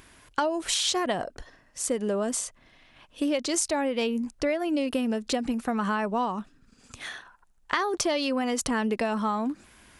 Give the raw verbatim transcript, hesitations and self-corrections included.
"Oh, shut up," said Louis. He had just started a thrilling new game of jumping from a high wall. "I'll tell you when it's time to go home."